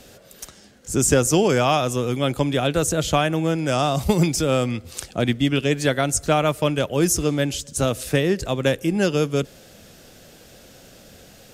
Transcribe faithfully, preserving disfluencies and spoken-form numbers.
Es ist ja so, ja, also irgendwann kommen die Alterserscheinungen, ja, und ähm, die Bibel redet ja ganz klar davon, der äußere Mensch zerfällt, aber der innere wird